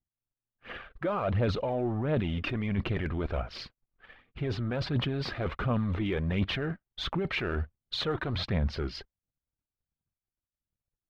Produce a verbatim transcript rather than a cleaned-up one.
God has already communicated with us. His messages have come via nature, Scripture, circumstances.